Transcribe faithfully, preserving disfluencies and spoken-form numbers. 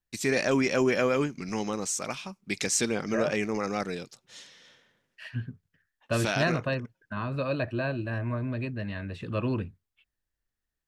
كتيرة قوي قوي قوي قوي منهم انا الصراحة بيكسلوا يعملوا اي نوع من انواع الرياضة. طب اشمعنى؟ فانا طيب انا عاوز اقول لك لا لا، مهمه جدا يعني، ده شيء ضروري.